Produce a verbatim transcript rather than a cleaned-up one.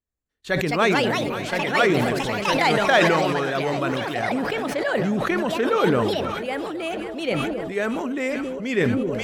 Ya que, ya no, hay, que no hay, ya que no hay un explosivo, no está el hongo de la bomba nuclear. Dibujemos el holo. Dibujemos el holo. Digámosle, miren. Digámosle, miren.